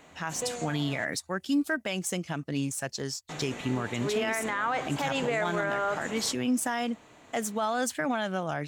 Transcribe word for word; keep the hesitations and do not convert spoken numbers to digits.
past twenty years, working for banks and companies such as J P Morgan Chase we are now at and Teddy Capital Bear One World on their card issuing side, as well as for one of the large